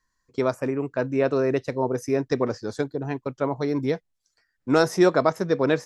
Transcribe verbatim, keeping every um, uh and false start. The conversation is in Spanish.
que va a salir un candidato de derecha como presidente por la situación que nos encontramos hoy en día, no han sido capaces de ponerse